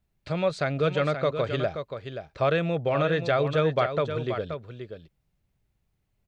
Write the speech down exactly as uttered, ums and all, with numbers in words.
ପ୍ରଥମ ସାଙ୍ଗ ଜଣକ କହିଲା, ଥରେ ମୁଁ ବଣରେ ଯାଉ ଯାଉ ବାଟ ଭୁଲିଗଲି ।